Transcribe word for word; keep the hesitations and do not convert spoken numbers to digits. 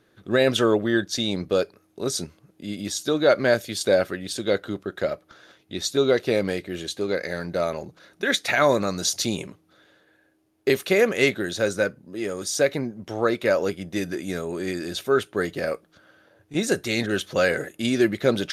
The Rams are a weird team, but listen, you, you still got Matthew Stafford, you still got Cooper Kupp, you still got Cam Akers, you still got Aaron Donald. There's talent on this team. If Cam Akers has that, you know, second breakout like he did, you know, his first breakout, he's a dangerous player. He either becomes a